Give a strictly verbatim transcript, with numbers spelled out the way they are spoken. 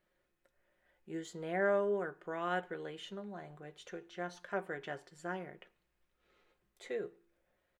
Use narrow or broad relational language to adjust coverage as desired. Two,